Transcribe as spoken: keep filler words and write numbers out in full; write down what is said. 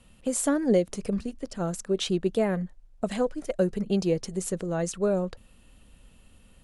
His son lived to complete the task which he began, of helping to open India to the civilized world.